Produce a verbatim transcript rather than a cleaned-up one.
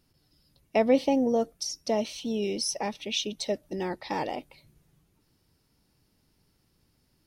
Everything looked diffuse after she took the narcotic.